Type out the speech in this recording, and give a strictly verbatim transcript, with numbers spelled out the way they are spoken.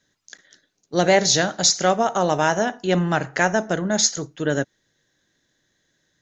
La verge es troba elevada i emmarcada per una estructura de pedra.